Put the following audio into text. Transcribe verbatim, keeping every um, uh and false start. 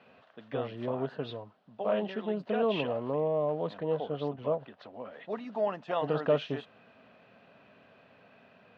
Боже, я высажу. Парень чуть не застрелил меня, но авось, конечно же, убежал. Что ты расскажешь?